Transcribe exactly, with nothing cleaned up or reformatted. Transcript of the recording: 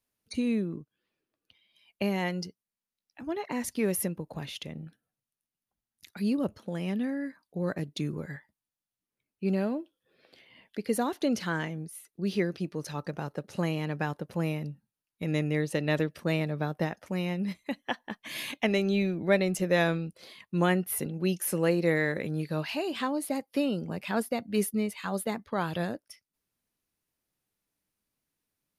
too. And I want to ask you a simple question. Are you a planner or a doer? You know, because oftentimes we hear people talk about the plan, about the plan, and then there's another plan about that plan. And then you run into them months and weeks later and you go, hey, how is that thing? Like, how's that business? How's that product?